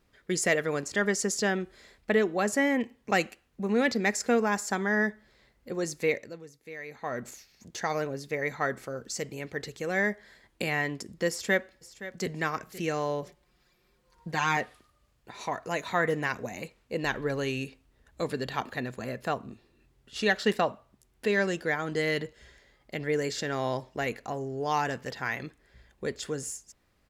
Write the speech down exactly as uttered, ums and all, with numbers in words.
reset everyone's nervous system. But it wasn't like when we went to Mexico last summer, it was very, it was very hard. Traveling was very hard for Sydney in particular. And this trip, this trip did not feel that hard, like hard in that way, in that really over the top kind of way. It felt, she actually felt fairly grounded and relational, like a lot of the time, which was